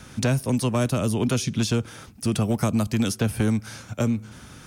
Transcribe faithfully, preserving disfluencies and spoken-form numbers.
Death und so weiter, also unterschiedliche so Tarotkarten, nach denen ist der Film. Ähm,